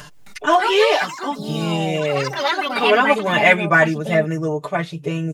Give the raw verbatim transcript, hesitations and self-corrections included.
Oh yeah, oh yeah. When I was one, everybody was having these little crushy things.